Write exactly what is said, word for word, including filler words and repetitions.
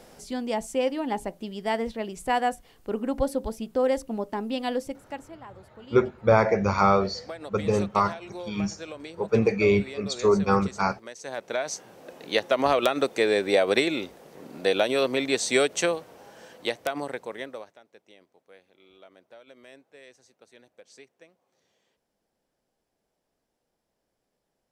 de asedio en las actividades realizadas por grupos opositores como también a los excarcelados políticos. Looked back at the house, but then packed the keys, opened the gate and strode down the path. Meses atrás, ya estamos hablando que desde abril del año dos mil dieciocho ya estamos recorriendo bastante tiempo, pues lamentablemente esas situaciones persisten.